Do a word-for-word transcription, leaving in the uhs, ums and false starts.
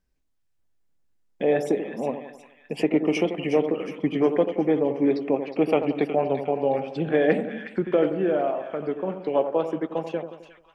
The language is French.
Et c'est ouais. Et c'est quelque chose que tu vas, pas- que tu vas pas trouver dans tous les sports. Tu peux faire du taekwondo pendant, je dirais, toute ta vie, à fin de compte, tu n'auras pas assez de confiance.